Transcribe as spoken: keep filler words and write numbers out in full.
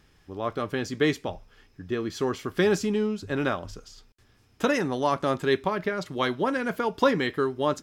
with Locked On Fantasy Baseball, your daily source for fantasy news and analysis. Today in the Locked On Today podcast, why one N F L playmaker wants